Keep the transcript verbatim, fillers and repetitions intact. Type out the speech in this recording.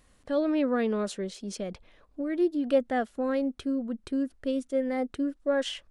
"Tell me, Rhinoceros," he said, "where did you get that fine tube with toothpaste and that toothbrush?"